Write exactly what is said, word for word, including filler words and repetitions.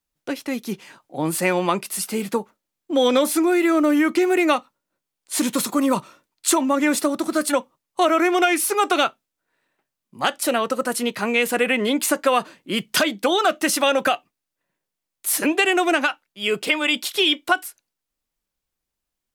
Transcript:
と一息温泉を満喫していると、ものすごい量の湯煙が。するとそこにはちょんまげをした男たちのあられもない姿が。マッチョな男たちに歓迎される人気作家は一体どうなってしまうのか。ツンデレ信長湯煙危機一髪。